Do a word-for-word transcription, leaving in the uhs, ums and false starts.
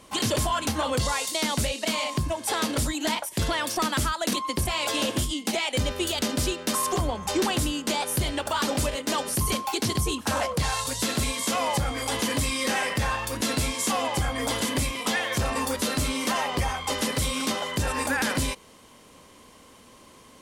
Get your party blowing right now, baby. No time to relax. Clown trying to holler, get the tag, yeah, he eat that. And if he acting cheap, screw him. You ain't need that. Send a bottle with a no sip. Get your teeth wet. I got what you need, so tell me what you need. I got what you need, so tell me what you need. Tell me what you need. I got what you need. Tell me what you need.